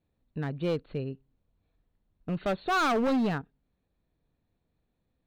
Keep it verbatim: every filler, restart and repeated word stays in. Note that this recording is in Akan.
na jete. Mfaso a wonya